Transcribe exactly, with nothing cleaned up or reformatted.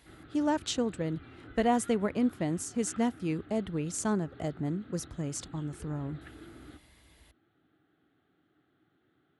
He left children, but as they were infants, his nephew, Edwy, son of Edmund, was placed on the throne.